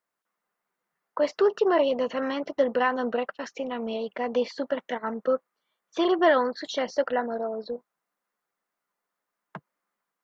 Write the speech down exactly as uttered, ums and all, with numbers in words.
Quest'ultimo riadattamento del brano "Breakfast in America" dei Supertramp si rivelò un successo clamoroso.